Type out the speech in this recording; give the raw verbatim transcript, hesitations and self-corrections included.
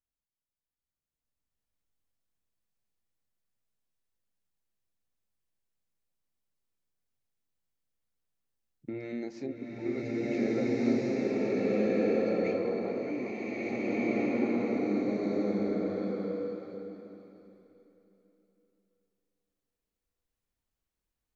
Mm, ese no lo escuché, la verdad. ¿Has escuchado Marvel o no?